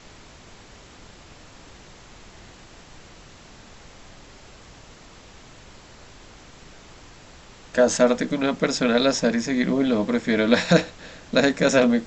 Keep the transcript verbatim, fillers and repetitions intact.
Casarte con una persona al azar y seguir. Uy, no, prefiero la, la de casarme